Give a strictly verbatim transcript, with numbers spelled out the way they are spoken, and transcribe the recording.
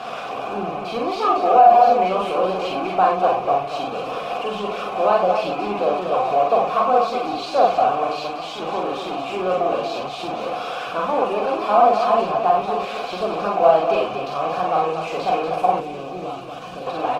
嗯，其实像国外它是没有所谓的体育班这种东西的，就是国外的体育的这种活动，它会是以社团为形式，或者是以俱乐部为形式的。然后我觉得跟台湾的差异很大，就是其实我们看国外的电影，常会看到就是学校有些风云人物啊，就是来